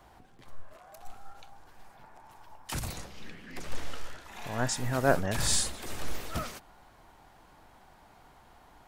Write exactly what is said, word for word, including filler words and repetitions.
Don't ask me how that missed.